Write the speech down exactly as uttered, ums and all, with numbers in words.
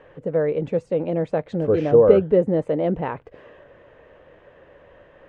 it's a very interesting intersection of, For you know, sure. big business and impact.